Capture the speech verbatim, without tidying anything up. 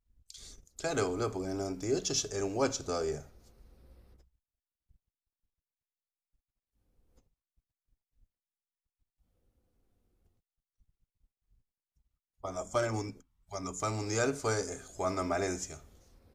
Claro, boludo, porque en el noventa y ocho ya era un guacho todavía. Cuando fue, en el mun- cuando fue al mundial fue eh, jugando en Valencia.